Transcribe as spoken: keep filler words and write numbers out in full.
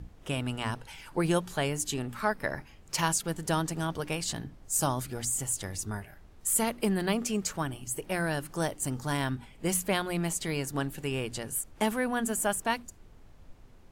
gaming app where you'll play as June Parker, tasked with a daunting obligation: solve your sister's murder. Set in the nineteen twenties, the era of glitz and glam, this family mystery is one for the ages. Everyone's a suspect,